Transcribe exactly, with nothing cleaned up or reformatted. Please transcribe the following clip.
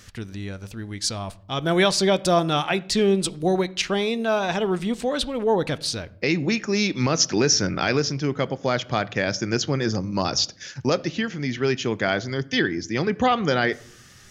after the uh, the three weeks off. Uh, now, we also got on uh, iTunes, Warwick Train uh, had a review for us. What did Warwick have to say? A weekly must listen. I listened to a couple Flash podcasts, and this one is a must. Love to hear from these really chill guys and their theories. The only problem that I